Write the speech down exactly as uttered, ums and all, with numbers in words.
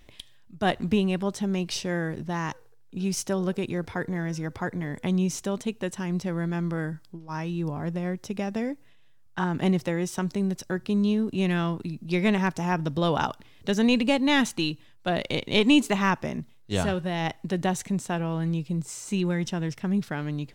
but being able to make sure that you still look at your partner as your partner and you still take the time to remember why you are there together. Um, and if there is something that's irking you, you know, you're going to have to have the blowout. Doesn't need to get nasty, but it, it needs to happen yeah. so that the dust can settle and you can see where each other's coming from and you can